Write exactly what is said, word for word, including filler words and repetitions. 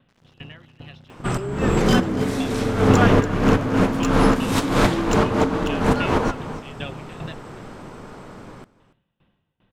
and everything has to. No, we got it.